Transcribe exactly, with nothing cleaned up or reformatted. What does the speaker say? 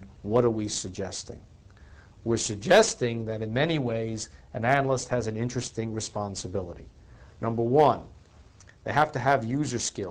What are we suggesting? We're suggesting that in many ways an analyst has an interesting responsibility. Number one, they have to have user skills.